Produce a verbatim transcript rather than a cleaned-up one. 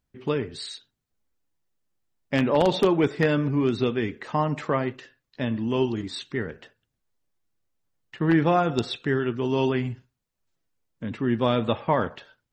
place. And also with him who is of a contrite and lowly spirit, to revive the spirit of the lowly, and to revive the heart